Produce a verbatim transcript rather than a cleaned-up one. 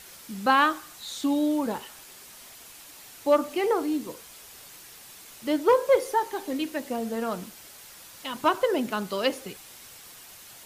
basura. ¿Por qué lo digo? ¿De dónde saca Felipe Calderón? Aparte me encantó este.